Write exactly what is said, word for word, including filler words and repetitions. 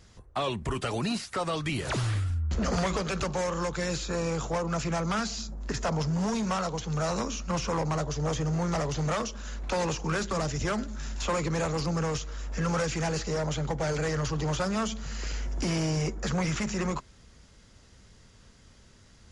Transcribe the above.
El protagonista del día. Muy contento por lo que es eh, jugar una final más. Estamos muy mal acostumbrados, no solo mal acostumbrados, sino muy mal acostumbrados, todos los culés, toda la afición. Solo hay que mirar los números, el número de finales que llevamos en Copa del Rey en los últimos años, y es muy difícil y muy